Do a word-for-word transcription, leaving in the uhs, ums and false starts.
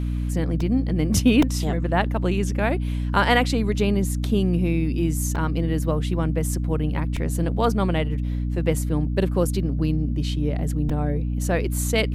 accidentally didn't and then did. Yep. Remember that a couple of years ago. Uh, and actually Regina King, who is um, in it as well, she won Best Supporting Actress and it was nominated for Best Film, but of course didn't win this year, as we know. So it's set